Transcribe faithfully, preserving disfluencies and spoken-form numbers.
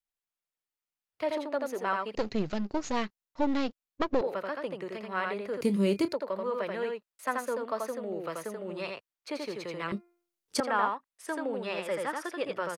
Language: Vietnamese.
Theo Trung tâm Dự báo Khí tượng Thủy văn Quốc gia, hôm nay, Bắc Bộ và các tỉnh từ Thanh Hóa đến Thừa Thiên Huế tiếp tục có mưa vài nơi, sáng sớm có sương mù và sương mù nhẹ, trưa chiều trời nắng. Trong đó, sương mù nhẹ rải rác xuất hiện vào